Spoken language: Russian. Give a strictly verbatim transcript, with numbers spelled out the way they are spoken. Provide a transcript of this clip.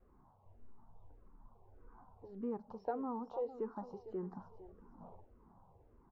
сбер ты самый лучший из всех ассистентов